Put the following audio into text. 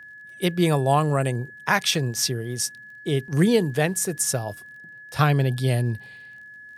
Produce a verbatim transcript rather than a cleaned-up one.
it being a long-running action series, it reinvents itself time and again